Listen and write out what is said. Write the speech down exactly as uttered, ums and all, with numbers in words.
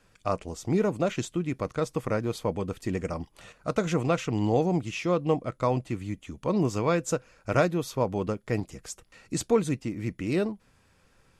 «Атлас мира» в нашей студии подкастов «Радио Свобода» в Телеграм, а также в нашем новом еще одном аккаунте в YouTube. Он называется «Радио Свобода. Контекст». Используйте ви пи эн,